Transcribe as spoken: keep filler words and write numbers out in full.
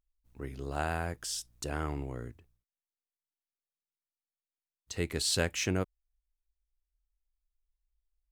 relax downward. Take a section of